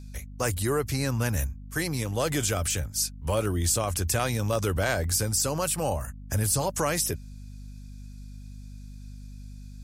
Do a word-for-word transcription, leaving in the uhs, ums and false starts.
Like European linen, premium luggage options, buttery soft Italian leather bags, and so much more. And it's all priced at